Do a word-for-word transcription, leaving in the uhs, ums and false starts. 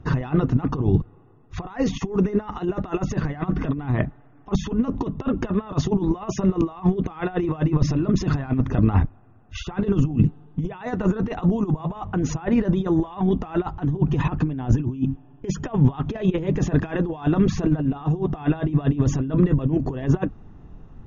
खयानत न करो। फराइज छोड़ देना अल्लाह ताला से खयानत करना है और सुन्नत को तर्क करना रसूलुल्लाह सल्लल्लाहु ताला अलैहि वसल्लम से खयानत करना है। शान नुज़ूल, ये आयत हजरत अबू लुबाबा अंसारी रदियल्लाहु ताला अन्हु के हक में नाजिल हुई। इसका वाकया यह है कि सरकार दो आलम सल्लल्लाहु ताला अलैहि वसल्लम ने बनु कुरैज़ा